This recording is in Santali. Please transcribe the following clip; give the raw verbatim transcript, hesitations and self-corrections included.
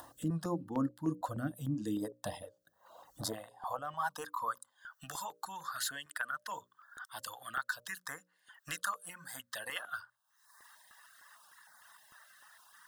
ᱤᱧ ᱫᱚ ᱵᱳᱞᱯᱩᱨ ᱠᱷᱚᱱᱟᱜ ᱤᱧ ᱞᱟᱹᱭᱮᱫ ᱛᱟᱦᱮᱸᱫ ᱡᱮ ᱦᱚᱞᱟ ᱢᱟᱦᱫᱮᱨ ᱠᱷᱚᱡ ᱵᱚᱦᱚᱜ ᱠᱚ ᱦᱟᱹᱥᱩᱧ ᱠᱟᱱᱟ ᱛᱚ, ᱟᱫᱚ ᱚᱱᱟ ᱠᱷᱟᱹᱛᱤᱨ ᱛᱮ ᱱᱤᱛᱚᱜ ᱮᱢ ᱦᱮᱡ ᱫᱟᱲᱮᱭᱟᱜᱼᱟ?